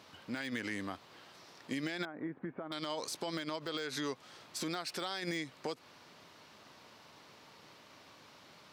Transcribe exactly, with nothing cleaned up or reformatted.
najmilijima. Imena ispisana na spomen obeležju su naš trajni pot